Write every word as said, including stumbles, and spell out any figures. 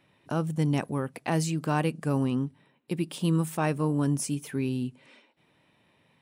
of the network as you got it going. It became a five oh one c three.